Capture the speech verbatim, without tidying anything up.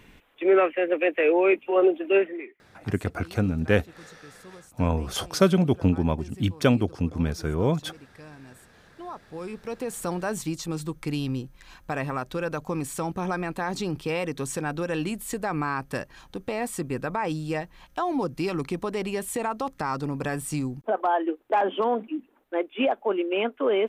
de mil novecentos e noventa e oito, ano de dois mil. 이렇게 밝혔는데 어, 속사정도 궁금하고 좀 입장도 궁금해서요. Apoio e proteção das vítimas do crime. Para a relatora da Comissão Parlamentar de Inquérito, senadora Lídice da Mata, do P S B da Bahia, é um modelo que poderia ser adotado no Brasil. O trabalho da J O N G, né, de acolhimento, esse